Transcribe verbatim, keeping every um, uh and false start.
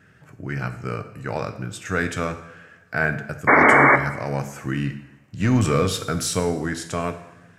We have the Y A L administrator, and at the bottom we have our three users. And so we start